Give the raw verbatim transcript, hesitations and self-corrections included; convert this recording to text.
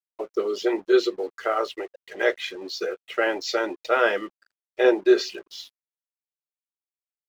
those invisible cosmic connections that transcend time and distance.